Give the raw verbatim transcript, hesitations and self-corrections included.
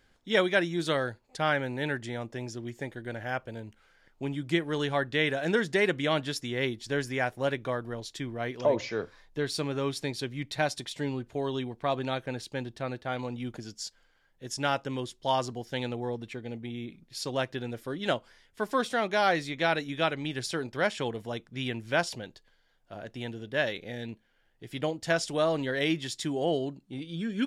Yeah, we got to use our time and energy on things that we think are going to happen. And when you get really hard data, and there's data beyond just the age, there's the athletic guardrails too, right? Like, oh, sure. There's some of those things. So if you test extremely poorly, we're probably not going to spend a ton of time on you because it's it's not the most plausible thing in the world that you're going to be selected in the first. You know, for first round guys, you got to you got to meet a certain threshold of like the investment uh, at the end of the day. And if you don't test well and your age is too old, you you